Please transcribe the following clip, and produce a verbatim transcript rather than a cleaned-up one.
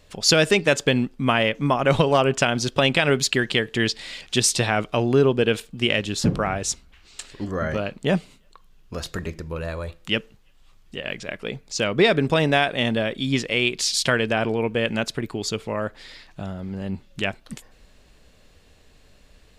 So I think that's been my motto a lot of times, is playing kind of obscure characters just to have a little bit of the edge of surprise. Right. But yeah. Less predictable that way. Yep. Yeah, exactly. So, but yeah, I've been playing that, and uh, Ys eight started that a little bit, and that's pretty cool so far. Um, and then, yeah.